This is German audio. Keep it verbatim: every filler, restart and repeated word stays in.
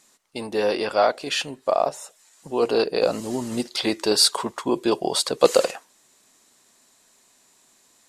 In der irakischen Ba'ath wurde er nun Mitglied des Kulturbüros der Partei.